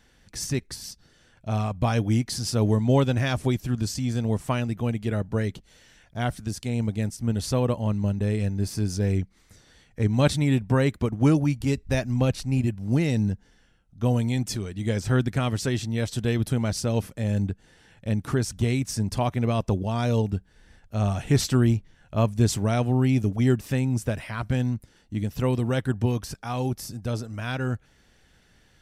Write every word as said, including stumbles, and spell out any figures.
six uh, bye weeks. So we're more than halfway through the season. We're finally going to get our break after this game against Minnesota on Monday, and this is a a much-needed break, but will we get that much-needed win going into it? You guys heard the conversation yesterday between myself and and Chris Gates and talking about the wild uh, history of this rivalry, the weird things that happen. You can throw the record books out. It doesn't matter.